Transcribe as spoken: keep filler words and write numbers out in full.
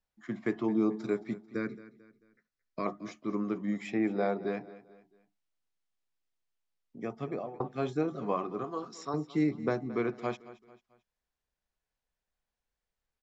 külfet oluyor, trafikler artmış durumda büyük şehirlerde. Ya tabii avantajları da vardır ama sanki ben böyle taş